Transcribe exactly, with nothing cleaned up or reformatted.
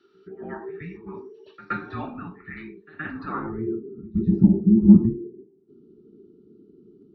For people, abdominal pain and diarrhea, which is often chronic.